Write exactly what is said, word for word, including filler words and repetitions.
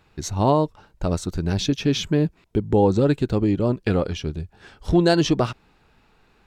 اسحاق توسط نشر چشمه به بازار کتاب ایران ارائه شده. خوندنشو به